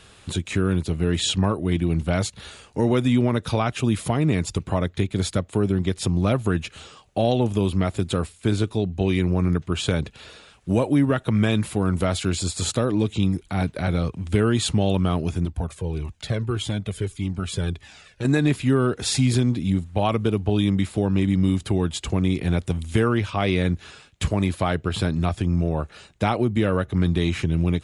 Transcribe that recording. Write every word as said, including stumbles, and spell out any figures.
secure and it's a very smart way to invest, or whether you want to collaterally finance the product, take it a step further and get some leverage. All of those methods are physical bullion one hundred percent. What we recommend for investors is to start looking at, at a very small amount within the portfolio, ten percent to fifteen percent. And then if you're seasoned, you've bought a bit of bullion before, maybe move towards twenty, and at the very high end, twenty-five percent, nothing more. That would be our recommendation. And when it